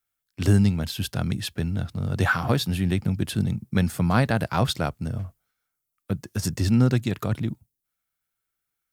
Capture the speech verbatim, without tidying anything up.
ledning, man synes, der er mest spændende og sådan noget. Og det har højst sandsynligt ikke nogen betydning. Men for mig, der er det afslappende, og, og det, altså, det er sådan noget, der giver et godt liv.